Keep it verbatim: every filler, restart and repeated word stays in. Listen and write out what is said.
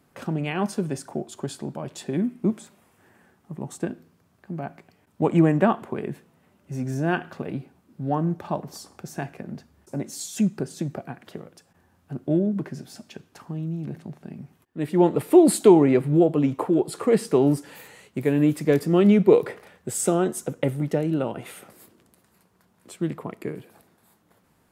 coming out of this quartz crystal by two. Oops, I've lost it. Come back. What you end up with is exactly one pulse per second, and it's super, super accurate, and all because of such a tiny little thing. And if you want the full story of wobbly quartz crystals, you're going to need to go to my new book, The Science of Everyday Life. It's really quite good.